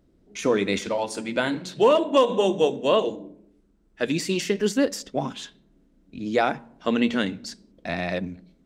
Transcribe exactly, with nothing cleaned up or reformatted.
Surely they should also be banned. Whoa, whoa, whoa, whoa, whoa. Have you seen Schindler's List? What? Yeah. How many times? Um,